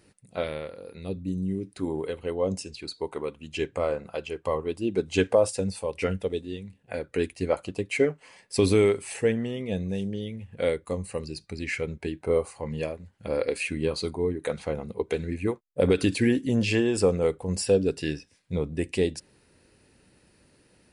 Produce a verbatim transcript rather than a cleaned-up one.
Uh, not be new to everyone since you spoke about V J P A and I J P A already, but J P A stands for Joint Embedding uh, Predictive Architecture. So the framing and naming uh, come from this position paper from Jan uh, a few years ago. You can find on Open Review, uh, but it really hinges on a concept that is, you know, decades